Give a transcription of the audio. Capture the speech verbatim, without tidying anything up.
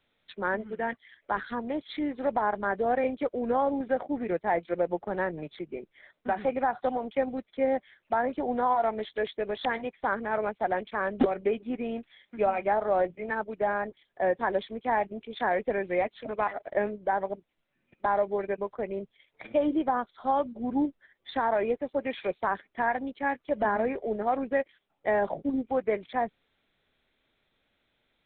من بودن و همه چیز رو بر مدار اینکه اونا روز خوبی رو تجربه بکنن میچیدیم و خیلی وقتا ممکن بود که برای اینکه اونا آرامش داشته باشن یک صحنه رو مثلا چند بار بگیریم یا اگر راضی نبودن تلاش میکردیم که شرایط رضایتشون رو بر... در واقع برآورده بکنیم. خیلی وقتها گروه شرایط خودش رو سخت‌تر میکرد که برای اونها روز خوب و دلچسب